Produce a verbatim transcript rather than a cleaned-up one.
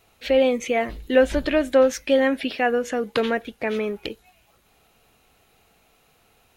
diferencia, los otros dos quedan fijados automáticamente.